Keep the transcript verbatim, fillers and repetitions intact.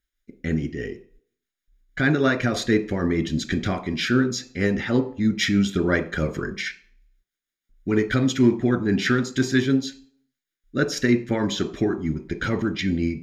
any day. Kind of like how State Farm agents can talk insurance and help you choose the right coverage. When it comes to important insurance decisions, let State Farm support you with the coverage you need